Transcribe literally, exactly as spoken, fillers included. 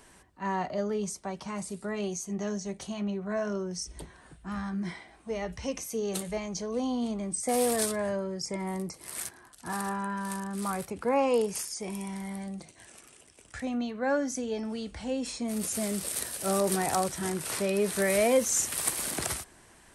uh, Elise by Cassie Brace, and those are Cami Rose. Um, we have Pixie and Evangeline and Sailor Rose and uh, Martha Grace and Preemie Rosie and Wee Patience, and oh, my all-time favorites,